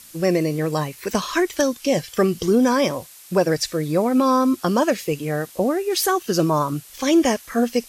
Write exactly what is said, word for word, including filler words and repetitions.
women in your life with a heartfelt gift from Blue Nile. Whether it's for your mom, a mother figure, or yourself as a mom, find that perfect